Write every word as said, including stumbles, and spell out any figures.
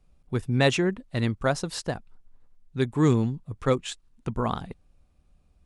With measured and impressive step, the groom approached the bride.